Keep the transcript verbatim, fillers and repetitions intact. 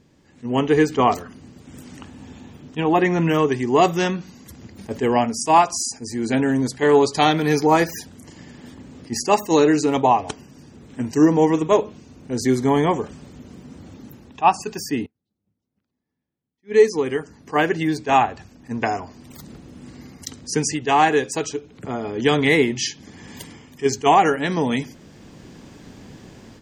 and one to his daughter. You know, letting them know that he loved them, that they were on his thoughts as he was entering this perilous time in his life. He stuffed the letters in a bottle and threw them over the boat as he was going over. Tossed it to sea. Two days later, Private Hughes died in battle. Since he died at such a uh, young age, his daughter, Emily,